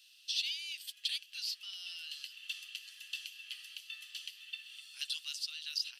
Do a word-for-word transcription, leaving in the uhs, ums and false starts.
Chief, check das mal. Also was soll das heißen?